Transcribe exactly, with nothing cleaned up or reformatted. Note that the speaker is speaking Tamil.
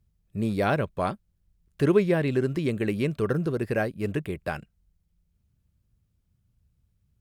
நீ யார் அப்பா திருவையாறிலிருந்து எங்களை ஏன் தொடர்ந்து வருகிறாய் என்று கேட்டான்.